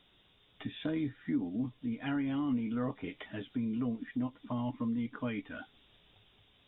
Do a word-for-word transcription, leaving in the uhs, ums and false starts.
To save fuel, the Ariane rocket has been launched not far from the equator.